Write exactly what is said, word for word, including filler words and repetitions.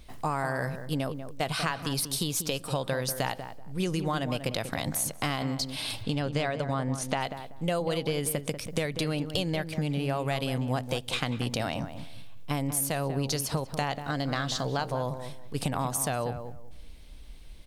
are, you know, that have these key stakeholders that really want to make a difference. And, you know, they're the ones that know what it is that the, they're doing in their community already and what they can be doing. And so we just hope that on a national level, we can also